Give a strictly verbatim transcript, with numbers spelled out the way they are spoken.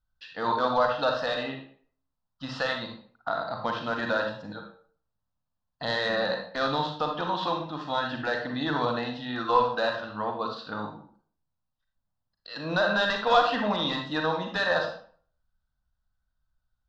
Eu, eu gosto da série que segue a, a continuidade, entendeu? É, eu não, tanto que eu não sou muito fã de Black Mirror, nem de Love, Death and Robots. Eu, não, não é nem que eu ache ruim, é que eu não me interessa.